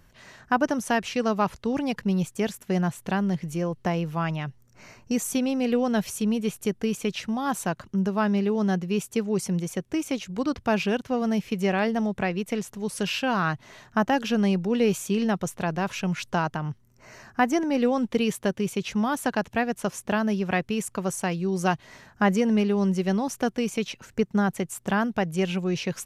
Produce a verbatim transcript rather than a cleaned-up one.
Об этом сообщило во вторник Министерство иностранных дел Тайваня. Из семи миллионов семидесяти тысяч масок два миллиона двести восемьдесят тысяч будут пожертвованы федеральному правительству США, а также наиболее сильно пострадавшим штатам. один миллион триста тысяч масок отправятся в страны Европейского Союза, один миллион девяносто тысяч в пятнадцать стран, поддерживающих